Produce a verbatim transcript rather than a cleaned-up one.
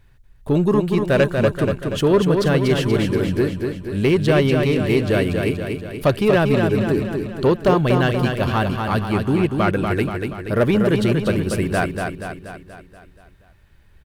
குங்குரு கி தரக் மற்றும் சோர் மச்சாயே ஷோரிலிருந்து லே ஜாயேங்கே லே ஜாயேங்கே, ஃபகீராவிலிருந்து தோத்தா மைனா கி கஹானி ஆகிய டூயட் பாடல்களை ரவீந்திர ஜெயின் பதிவு செய்தார்.